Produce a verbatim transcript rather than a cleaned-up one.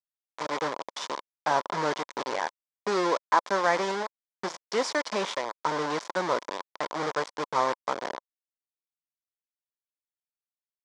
editing of emoji media, who, after writing his dissertation on the use of emoji at University College London,